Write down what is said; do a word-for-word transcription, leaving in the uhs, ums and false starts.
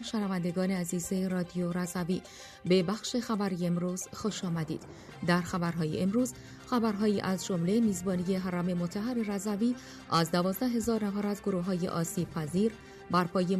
شنوندگان عزیز رادیو رضوی، به بخش خبری امروز خوش آمدید. در خبرهای امروز خبرهایی از جمله میزبانی حرم مطهر رضوی از دوازده هزار نفر از گروه‌های آسیب پذیر، برپای